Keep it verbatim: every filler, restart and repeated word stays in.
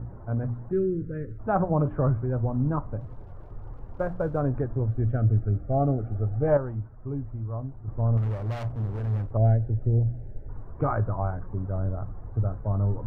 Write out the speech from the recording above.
and they're still, they still haven't won a trophy, they've won nothing. Best they've done is get to obviously a Champions League final, which was a very fluky run to the final. They got a last minute win against Ajax, of course. Gutted that Ajax didn't go that, to that final.